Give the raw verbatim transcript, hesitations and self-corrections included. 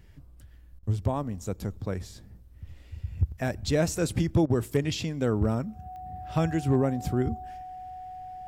There was bombings that took place. At just as people were finishing their run, hundreds were running through,